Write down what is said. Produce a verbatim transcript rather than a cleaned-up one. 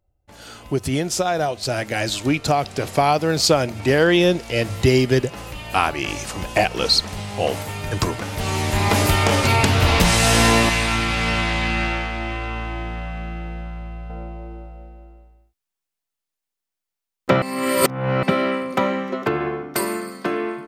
With the Inside Outside, guys, we talked to father and son, Darian and David Bobby from Atlas Home Improvement.